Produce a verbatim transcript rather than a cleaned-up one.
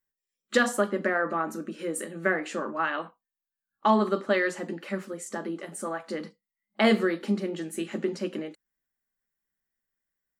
just like the bearer bonds would be his in a very short while. All of the players had been carefully studied and selected. Every contingency had been taken into